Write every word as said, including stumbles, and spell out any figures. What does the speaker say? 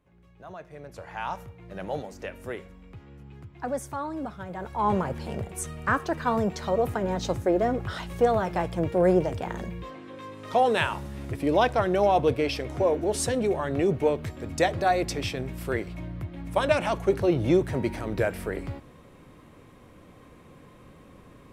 Now my payments are half, and I'm almost debt-free. I was falling behind on all my payments. After calling Total Financial Freedom, I feel like I can breathe again. Call now. If you like our no-obligation quote, we'll send you our new book, The Debt Dietitian, free. Find out how quickly you can become debt-free.